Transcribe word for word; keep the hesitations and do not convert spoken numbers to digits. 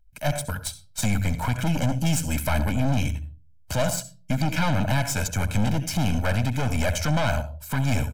experts, so you can quickly and easily find what you need. Plus, you can count on access to a committed team ready to go the extra mile for you.